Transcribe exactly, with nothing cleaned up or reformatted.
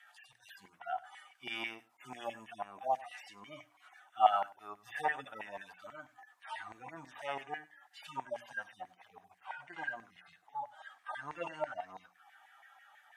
있습니다. 이 김위원장과 박진이 아, 그 미사일과 관련해서는 장거리 미사일을 시험하지 않도록 하기로 한 것이고 관계는 아니에요.